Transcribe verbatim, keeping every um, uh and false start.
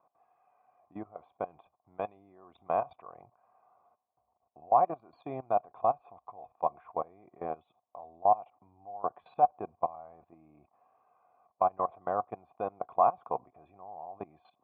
you have spent many years mastering, why does it seem that the classical feng shui is a lot more accepted by the by North Americans than the classical? Because, you know, all these